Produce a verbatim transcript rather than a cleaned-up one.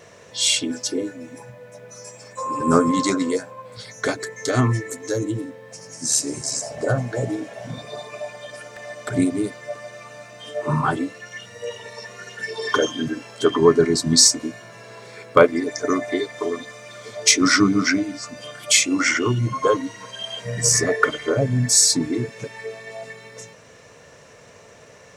щетине. Но видел я, как там вдали звезда горит. Привет, Мари, как будто годы разнесли по ветру пеплом чужую жизнь в чужой дали за краем света.